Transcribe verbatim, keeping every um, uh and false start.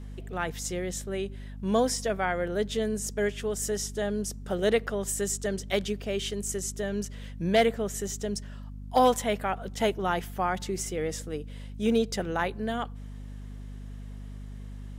life seriously. Most of our religions, spiritual systems, political systems, education systems, medical systems, all take, our, take life far too seriously. You need to lighten up.